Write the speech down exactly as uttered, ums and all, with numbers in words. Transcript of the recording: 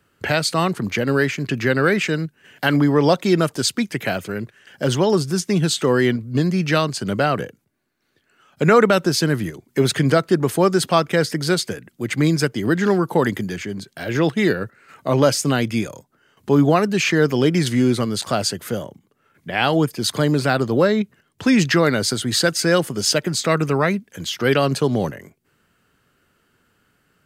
passed on from generation to generation, and we were lucky enough to speak to Catherine, as well as Disney historian Mindy Johnson about it. A note about this interview: it was conducted before this podcast existed, which means that the original recording conditions, as you'll hear, are less than ideal. But we wanted to share the ladies' views on this classic film. Now, with disclaimers out of the way, please join us as we set sail for the second start of the right and straight on till morning.